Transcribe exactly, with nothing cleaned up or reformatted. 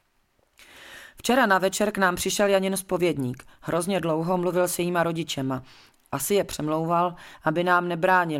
Včera na večer k nám přišel Janin zpovědník. Hrozně dlouho mluvil se jíma rodičema. Asi je přemlouval, aby nám nebránili.